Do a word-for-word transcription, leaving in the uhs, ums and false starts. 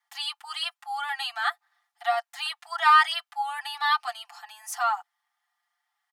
त्रिपुरी पूर्णिमा र त्रिपुरारी पूर्णिमा पनि भनिन्छ।